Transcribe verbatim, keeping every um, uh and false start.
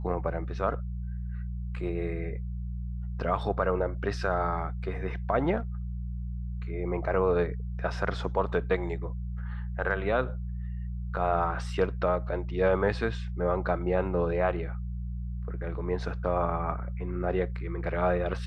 como para empezar, que trabajo para una empresa que es de España, que me encargo de, de hacer soporte técnico. En realidad, cada cierta cantidad de meses me van cambiando de área, porque al comienzo estaba en un área que me encargaba de dar